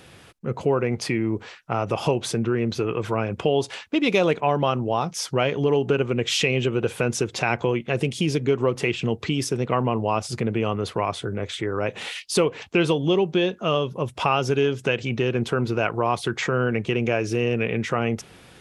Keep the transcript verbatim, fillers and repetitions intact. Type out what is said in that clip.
according to uh, the hopes and dreams of, of Ryan Poles. Maybe a guy like Armon Watts, right? A little bit of an exchange of a defensive tackle. I think he's a good rotational piece. I think Armon Watts is going to be on this roster next year, right? So there's a little bit of, of positive that he did in terms of that roster churn and getting guys in and, and trying to